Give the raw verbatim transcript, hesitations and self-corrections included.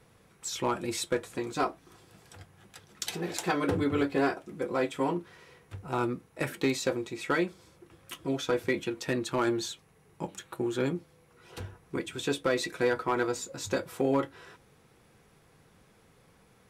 slightly sped things up. The next camera that we were looking at a bit later on, um, F D seventy-three, also featured ten times optical zoom, which was just basically a kind of a, a step forward.